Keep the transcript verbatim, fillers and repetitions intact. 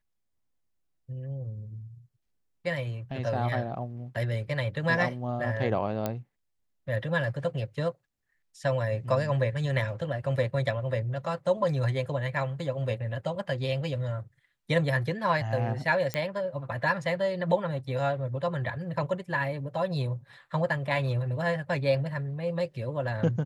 Ừ. Cái này từ Hay từ sao, hay nha. là ông Tại vì cái này trước hay mắt là ấy ông ờ, thay là, đổi rồi? là trước mắt là cứ tốt nghiệp trước, xong rồi coi cái Ừ. công việc nó như nào, tức là công việc quan trọng là công việc nó có tốn bao nhiêu thời gian của mình hay không. Ví dụ công việc này nó tốn ít thời gian, ví dụ như là chỉ năm giờ hành chính thôi, từ À, sáu giờ sáng tới bảy tám giờ sáng tới nó bốn năm giờ chiều thôi, mà buổi tối mình rảnh không có deadline, buổi tối nhiều không có tăng ca nhiều, mình có thể có thời gian mới thăm mấy mấy kiểu gọi là